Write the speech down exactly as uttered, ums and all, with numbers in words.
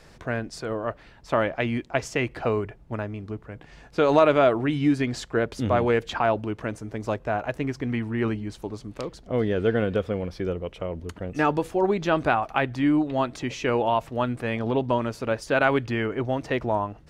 prints, or, or sorry, I, I say code when I mean blueprint. So a lot of uh, reusing scripts mm-hmm. by way of child blueprints and things like that, I think is going to be really useful to some folks. Oh yeah, they're going to definitely want to see that about child blueprints. Now before we jump out, I do want to show off one thing, a little bonus that I said I would do. It won't take long.